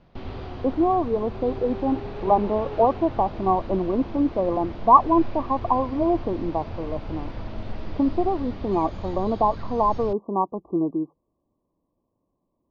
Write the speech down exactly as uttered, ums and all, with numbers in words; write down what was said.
If you're a real estate agent, lender, or professional in Winston-Salem that wants to help our real estate investor listeners, consider reaching out to learn about collaboration opportunities